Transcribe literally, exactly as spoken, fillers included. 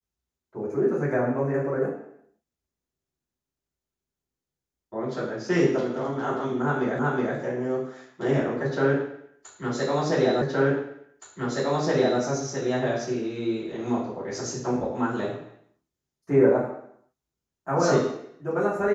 Estuvo chulito, se quedaron dos días por allá. Cónchale, sí, también tengo unas, unas amigas, unas amigas que han ido, me dijeron que es chévere. No sé cómo sería la chévere, no sé cómo sería las haces ese viaje así en moto, porque esa sí está un poco más lejos. Sí, ¿verdad? Ah, bueno, Sí, yo me lanzaría